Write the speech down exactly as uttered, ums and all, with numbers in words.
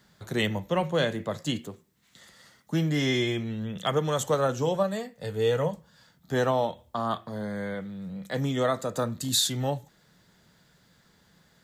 crema, però poi è ripartito. Quindi mh, abbiamo una squadra giovane, è vero, però ha, ehm, è migliorata tantissimo.